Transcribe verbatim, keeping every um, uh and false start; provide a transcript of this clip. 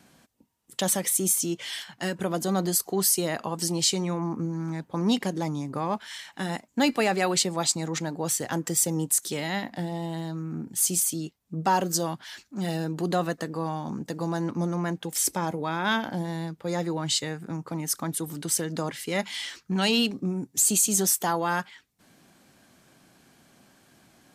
w czasach Sisi prowadzono dyskusję o wzniesieniu pomnika dla niego. No i pojawiały się właśnie różne głosy antysemickie. Sisi bardzo budowę tego, tego monumentu wsparła. Pojawił on się koniec końców w Düsseldorfie. No i Sisi została